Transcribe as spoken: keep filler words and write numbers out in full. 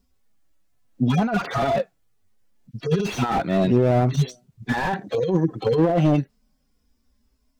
Why not cut? Go to the top, man. Yeah. Just back, go, go right hand.